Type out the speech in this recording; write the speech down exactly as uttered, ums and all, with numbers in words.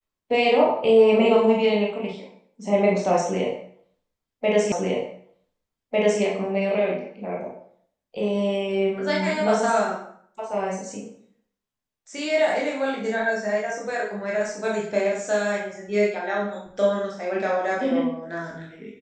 pero eh, me iba muy bien en el colegio, o sea, me gustaba estudiar, pero sí estudiar, pero sí era como medio rebelde, la verdad. ¿Sabes qué a Em, mí me no sé si pasaba? pasaba eso, sí. Sí, era, era igual literal, o sea, era súper, como era súper dispersa, en el sentido de que hablaba un montón, o sea, igual que ahora, pero nada, nada que ver.